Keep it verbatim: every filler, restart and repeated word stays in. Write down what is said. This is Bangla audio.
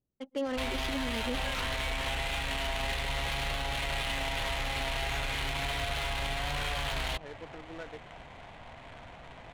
দেখতে অনেক বেশি ভালো লাগে। এই পোস্টারগুলো দেখ